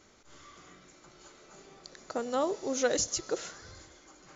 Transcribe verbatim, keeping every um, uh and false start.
канал ужастиков